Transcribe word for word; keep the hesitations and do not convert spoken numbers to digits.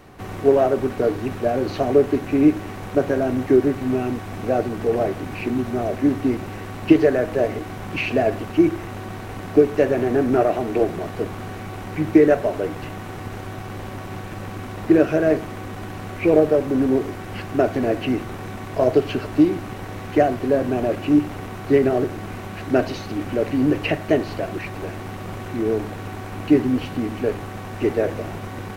Onları burada zipləri salırdı ki, məsələn, görürdüm mən, birazım qolaydı, işimiz nafüzdür, gecələrdə işlərdi ki, qoy dədənənəm narahamda olmasın. Bir belə bağıydı. Biləxərə, sonra da bunun xidmətinə ki, adı çıxdı, gəldilər mənə ki, Zeynal xidmət istəyiblər, birində kətdən istəmişdilər. Yox, gedim istəyiblər, gedər daha.